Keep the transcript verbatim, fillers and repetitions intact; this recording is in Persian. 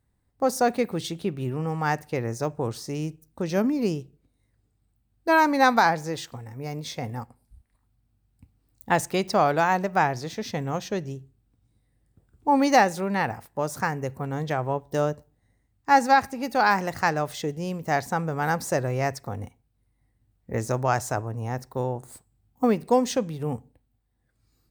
با ساک کوچیکی بیرون اومد که رضا پرسید کجا میری؟ دارم میرم ورزش کنم، یعنی شنا. از کی تا حالا اهل ورزش و شنا شدی؟ امید از رو نرفت. باز خنده کنان جواب داد از وقتی که تو اهل خلاف شدی میترسم به منم سرایت کنه. رضا با عصبانیت گفت امید گم شو بیرون.